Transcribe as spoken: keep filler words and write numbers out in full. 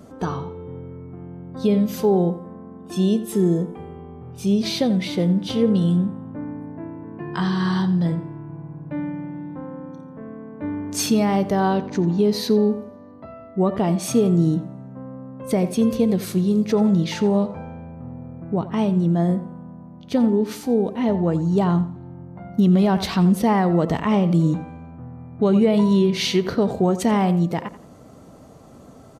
道：因父及子及圣神之名，阿们。亲爱的主耶稣，我感谢你，在今天的福音中你说，我爱你们，正如父爱我一样，你们要常在我的爱里。我愿意时刻活在你的爱